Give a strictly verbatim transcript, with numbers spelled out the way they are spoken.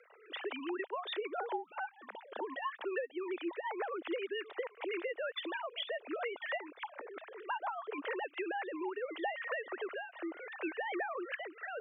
Liebes Festlinie deutschen Hauptstadt Neustrelitz. Aber auch internationale Mode- und Lifestyle-Fotografen, Designer und Trendcoach